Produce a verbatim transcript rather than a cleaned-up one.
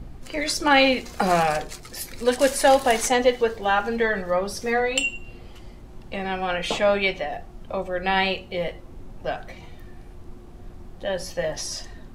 Here's my uh, liquid soap. I scented with lavender and rosemary. And I want to show you that overnight it, look, does this.